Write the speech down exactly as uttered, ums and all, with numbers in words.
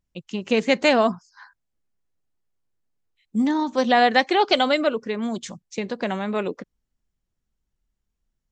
¿Qué, qué seteo? No, pues la verdad creo que no me involucré mucho. Siento que no me involucré.